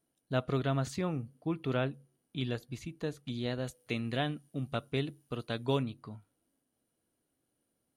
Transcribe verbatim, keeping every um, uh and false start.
La programación cultural y las visitas guiadas tendrán un papel protagónico.